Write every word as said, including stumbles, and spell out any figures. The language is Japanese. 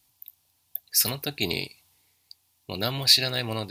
その時にもう何も知らないもの